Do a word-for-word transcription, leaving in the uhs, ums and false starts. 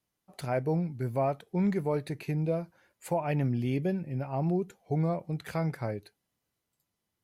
Abtreibung bewahrt ungewollte Kinder vor einem Leben in Armut, Hunger und Krankheit.